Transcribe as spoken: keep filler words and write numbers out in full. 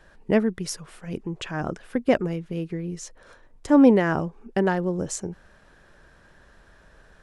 Never be so frightened, child. Forget my vagaries. Tell me now, and I will listen.